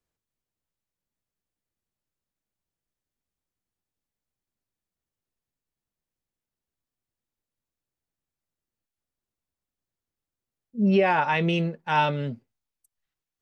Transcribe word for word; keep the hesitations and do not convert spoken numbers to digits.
Yeah, I mean, um,